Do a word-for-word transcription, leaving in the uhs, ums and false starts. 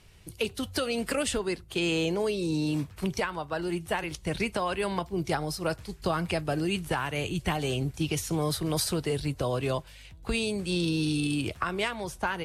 È tutto un incrocio, perché noi puntiamo a valorizzare il territorio, ma puntiamo soprattutto anche a valorizzare i talenti che sono sul nostro territorio. Quindi amiamo stare